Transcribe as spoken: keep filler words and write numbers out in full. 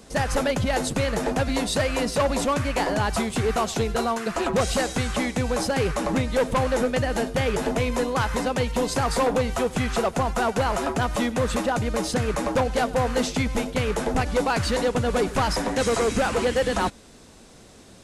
That's to make your head spin. Whatever you say is always wrong. You get lied to, cheated or stringed along. Watch everything you do and say. Ring your phone every minute of the day. Aim in life is to make yourself, so with your future to pump farewell. Now if you must, you drive you insane. Don't get involved in this stupid game. Pack your bags and you're on the way fast. Never regret what you did enough.